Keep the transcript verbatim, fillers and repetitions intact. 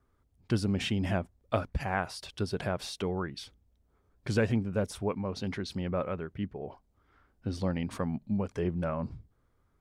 Does the machine have a past? Does it have stories? Because I think that that's what most interests me about other people, is learning from what they've known.